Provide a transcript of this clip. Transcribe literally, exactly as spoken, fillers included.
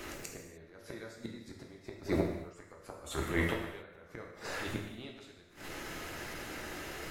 eh, aceiras y siete mil ciento cincuenta y uno respecto al proyecto de creación. Y quinientos setenta